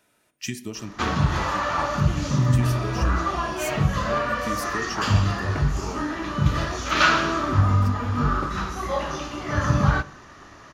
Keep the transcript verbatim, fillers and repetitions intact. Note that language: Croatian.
čim si došao na čim si došao na sam i ti iskočio aktualan broj.